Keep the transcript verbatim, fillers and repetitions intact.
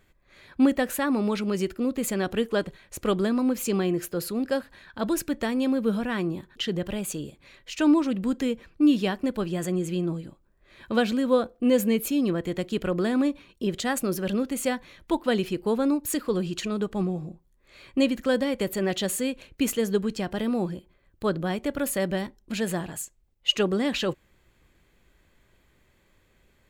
Ми так само можемо зіткнутися, наприклад, з проблемами в сімейних стосунках або з питаннями вигорання чи депресії, що можуть бути ніяк не пов'язані з війною. Важливо не знецінювати такі проблеми і вчасно звернутися по кваліфіковану психологічну допомогу. Не відкладайте це на часи після здобуття перемоги. Подбайте про себе вже зараз. Щоб легше